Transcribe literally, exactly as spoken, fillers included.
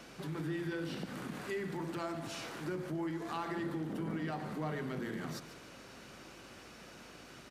de medidas importantes de apoio à agricultura e à pecuária madeirense.